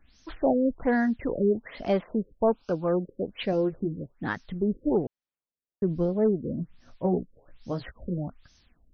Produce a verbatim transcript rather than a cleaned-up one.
The fool turned to Oakes as he spoke the words that showed he was not to be fooled. To believe him, Oakes was corn.